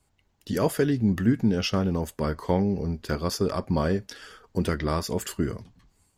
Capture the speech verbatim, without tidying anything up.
Die auffälligen Blüten erscheinen auf Balkon und Terrasse ab Mai, unter Glas oft früher.